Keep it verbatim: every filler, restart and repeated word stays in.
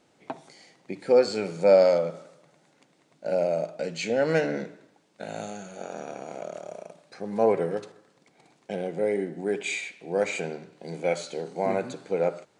because of uh, uh, a German uh, promoter and a very rich Russian investor wanted mm-hmm. to put up